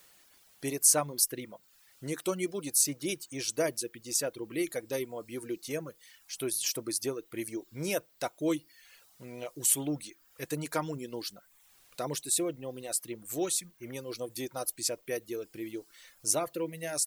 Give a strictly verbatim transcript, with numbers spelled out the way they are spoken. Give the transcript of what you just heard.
перед самым стримом. Никто не будет сидеть и ждать за пятьдесят рублей, когда ему объявлю темы, что, чтобы сделать превью. Нет такой м, услуги. Это никому не нужно. Потому что сегодня у меня стрим в восемь, и мне нужно в девятнадцать пятьдесят пять делать превью. Завтра у меня